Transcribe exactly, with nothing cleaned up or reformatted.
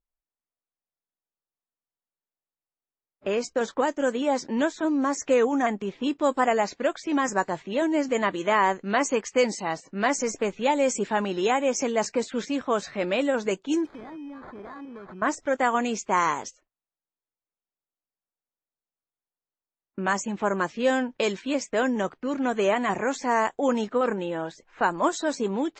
Estos cuatro días no son más que un anticipo para las próximas vacaciones de Navidad, más extensas, más especiales y familiares en las que sus hijos gemelos de quince años serán los más protagonistas. Más información, el fiestón nocturno de Ana Rosa, unicornios, famosos y mucho